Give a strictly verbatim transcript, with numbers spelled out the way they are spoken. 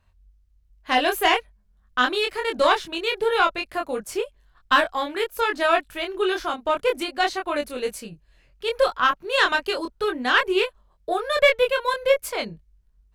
Hello sir! আমি এখানে দশ মিনিট ধরে অপেক্ষা করছি আর অমৃতসর যাওয়ার ট্রেনগুলো সম্পর্কে জিজ্ঞাসা করে চলেছি, কিন্তু আপনি আমাকে উত্তর না দিয়ে অন্যদের দিকে মন দিচ্ছেন।